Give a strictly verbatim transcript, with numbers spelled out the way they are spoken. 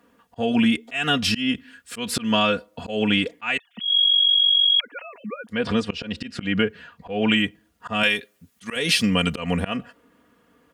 Holy Energy, vierzehn Mal Holy I. Mehr drin ist wahrscheinlich die zuliebe. Holy Hydration, meine Damen und Herren.